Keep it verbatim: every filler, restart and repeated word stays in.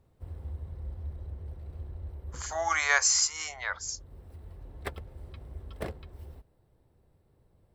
фурия sinners